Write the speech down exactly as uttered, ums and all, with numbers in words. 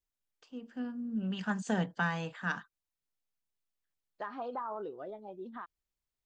ที่เพิ่งมีคอนเสิร์ตไปค่ะจะให้เดาหรือว่ายังไงดีค่ะ